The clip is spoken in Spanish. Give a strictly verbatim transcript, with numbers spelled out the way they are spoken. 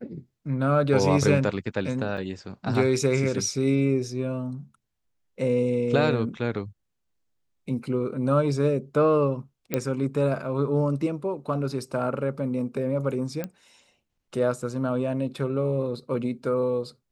No, yo O sí a hice, preguntarle qué tal en- está y eso. yo Ajá, hice sí, sí. ejercicio, eh, Claro, claro. inclu- no hice de todo. Eso literal, hu- hubo un tiempo cuando sí estaba re pendiente de mi apariencia, que hasta se me habían hecho los hoyitos